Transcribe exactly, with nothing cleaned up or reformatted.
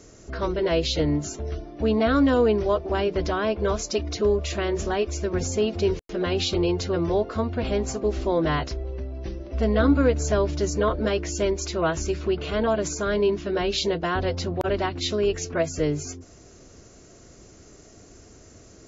combinations. We now know in what way the diagnostic tool translates the received information into a more comprehensible format. The number itself does not make sense to us if we cannot assign information about it to what it actually expresses.